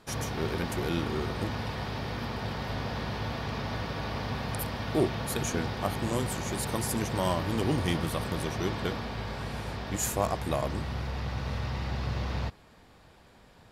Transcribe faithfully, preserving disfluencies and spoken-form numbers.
äh, eventuell... Äh, oh, sehr schön. achtundneunzig. Jetzt kannst du mich mal hin rumheben, sagt man so schön. Okay. Ich fahre abladen.